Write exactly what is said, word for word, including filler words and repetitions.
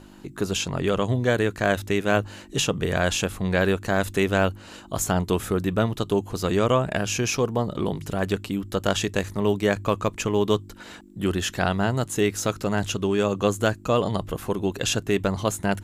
közösen a Jara Hungária Kft-vel és a bé á es ef Hungária Kft-vel. A szántóföldi bemutatókhoz a Jara elsősorban lombtrágya kijuttatási technológiákkal kapcsolódott. Gyuris Kálmán, a cég szaktanácsadója a gazdákkal a napraforgók esetében használt